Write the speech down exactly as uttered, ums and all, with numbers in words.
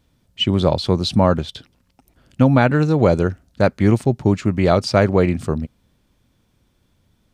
She was also the smartest. No matter the weather, that beautiful pooch would be outside waiting for me.